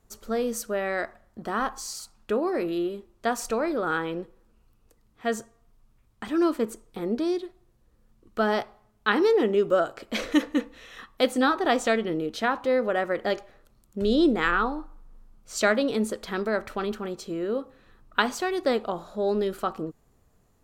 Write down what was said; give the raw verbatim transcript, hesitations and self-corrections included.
place where that story, that storyline has, I don't know if it's ended, but I'm in a new book. It's not that I started a new chapter, whatever. Like me now, starting in September of twenty twenty-two, I started like a whole new fucking